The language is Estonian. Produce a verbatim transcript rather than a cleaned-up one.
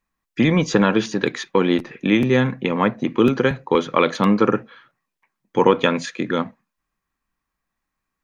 Filmi stsenaristideks olid Lilian ja Mati Põldre koos Aleksandr Borodjanskiga.